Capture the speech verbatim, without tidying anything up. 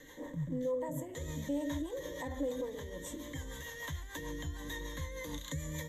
লোটাসের day cream apply করে নিয়েছি।